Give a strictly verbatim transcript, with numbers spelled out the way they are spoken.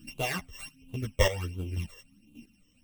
Stop, and the bar is released.